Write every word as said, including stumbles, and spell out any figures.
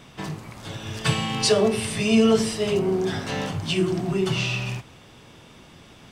Don't feel a thing you wish